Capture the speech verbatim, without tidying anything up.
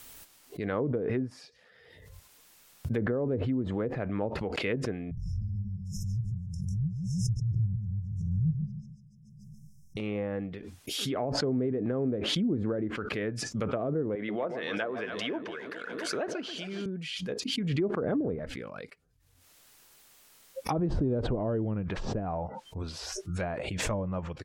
You know, the his the girl that he was with had multiple kids, and and he also made it known that he was ready for kids, but the other lady wasn't, and that was a deal breaker. So that's a huge that's a huge deal for Emily, I feel like. Obviously, that's what Ari wanted to sell, was that he fell in love with the